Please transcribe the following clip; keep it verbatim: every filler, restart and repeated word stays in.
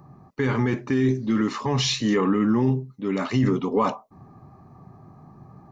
permettait de le franchir le long de la rive droite.